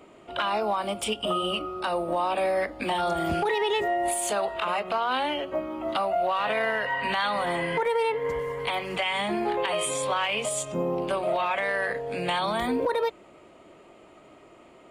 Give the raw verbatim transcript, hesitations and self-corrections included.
I wanted to eat a watermelon. Watermelon. So I bought a watermelon. Watermelon. And then I sliced the watermelon. Watermelon.